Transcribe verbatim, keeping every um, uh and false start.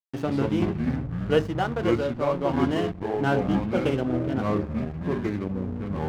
نشان دادیم رسیدن به رضایت آگاهانه نزدیک به غیر ممکن است.